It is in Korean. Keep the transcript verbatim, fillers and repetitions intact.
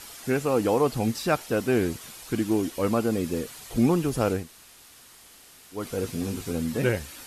그래서 여러 정치학자들 그리고 얼마 전에 이제 공론조사를 오월 달에 공론조사를 했는데 네.